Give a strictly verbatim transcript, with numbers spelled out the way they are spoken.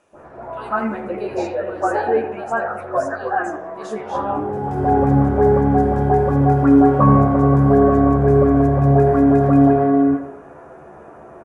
Climate mitigation by saving plastic bottles and dishwashing.